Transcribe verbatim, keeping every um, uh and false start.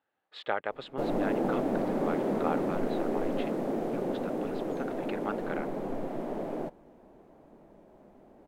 Start-ups منٛز میانہِ کم گژھن واجنہِ کارٕبارٕ سرمایہِ چھِ مےٚ مستقبلس متعلق فکر منٛد کران۔